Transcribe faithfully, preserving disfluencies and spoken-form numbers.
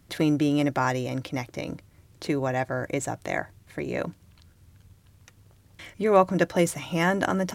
between being in a body and connecting to whatever is up there for you. You're welcome to place a hand on the